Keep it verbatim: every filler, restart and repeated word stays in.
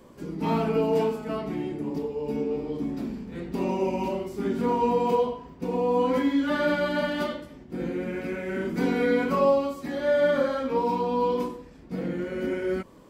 malos caminos, entonces yo oiré desde los cielos.